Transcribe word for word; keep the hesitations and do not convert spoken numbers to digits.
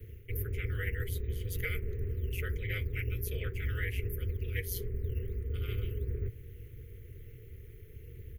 But for generators, he's just got strictly got wind and solar generation for the place. Uh,